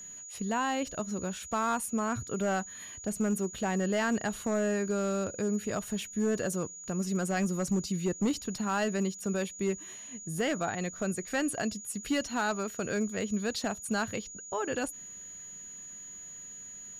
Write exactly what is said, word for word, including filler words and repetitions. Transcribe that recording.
vielleicht auch sogar Spaß macht oder dass man so kleine Lernerfolge irgendwie auch verspürt. Also da muss ich mal sagen, sowas motiviert mich total, wenn ich zum Beispiel selber eine Konsequenz antizipiert habe von irgendwelchen Wirtschaftsnachrichten, ohne dass